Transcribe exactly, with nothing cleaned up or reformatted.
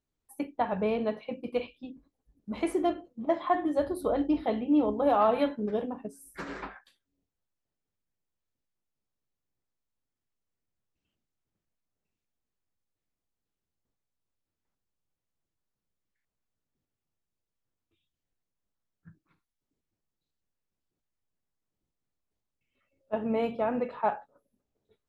حاسك تعبانه تحبي تحكي. بحس ده ده في حد ذاته سؤال بيخليني والله اعيط من غير ما احس. فهماكي، عندك حق.